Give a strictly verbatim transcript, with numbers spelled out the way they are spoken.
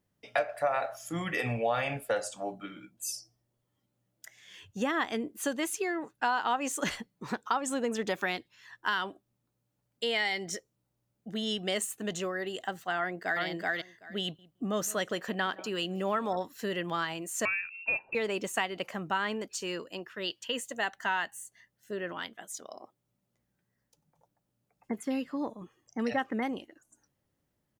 Epcot Food and Wine Festival booths. Yeah, and so this year, uh, obviously, obviously things are different, um, and we missed the majority of Flower and Garden. Garden. We most likely could not do a normal Food and Wine, so here they decided to combine the two and create Taste of Epcot's Food and Wine Festival. It's very cool, and we yeah. got the menus.